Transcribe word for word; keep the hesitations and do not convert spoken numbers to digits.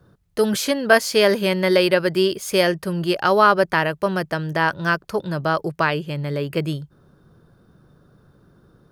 ꯇꯨꯡꯁꯤꯟꯕ ꯁꯦꯜ ꯍꯦꯟꯅ ꯂꯩꯔꯕꯗꯤ ꯁꯦꯜ ꯊꯨꯝꯒꯤ ꯑꯋꯥꯕ ꯇꯥꯔꯛꯄ ꯃꯇꯝꯗ ꯉꯥꯛꯊꯣꯛꯅꯕ ꯎꯄꯥꯏ ꯍꯦꯟꯅ ꯂꯩꯒꯅꯤ꯫